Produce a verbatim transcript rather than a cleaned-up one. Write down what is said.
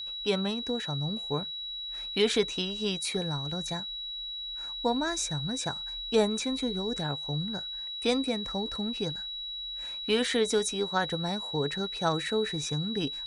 也没多少农活，于是提议去姥姥家。我妈想了想，眼睛就有点红了，点点头同意了。于是就计划着买火车票，收拾行李，